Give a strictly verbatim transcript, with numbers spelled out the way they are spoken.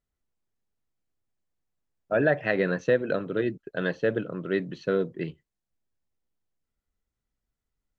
اقول لك حاجه، انا سايب الاندرويد انا سايب الاندرويد بسبب ايه؟